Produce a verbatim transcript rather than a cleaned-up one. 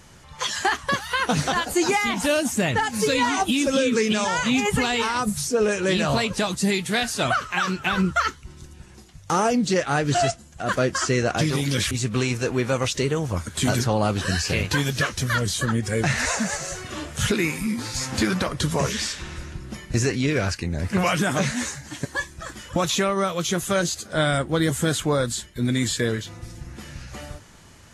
That's a yes. She does then. That's so a yes. You, you, absolutely you, not. You, you play absolutely you not. You play Doctor Who dress up, and and I'm. J I was just about to say that do I don't English. Need to believe that we've ever stayed over. Do That's do, all I was going to say. Do the Doctor voice for me, David. Please do the Doctor voice. Is it you asking now? Well, no. What's your uh, What's your first? Uh, what are your first words in the new series?